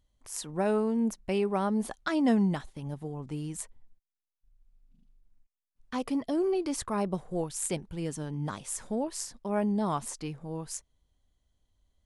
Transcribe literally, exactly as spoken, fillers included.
Roans, Bayrams, I know nothing of all these. I can only describe a horse simply as a nice horse or a nasty horse.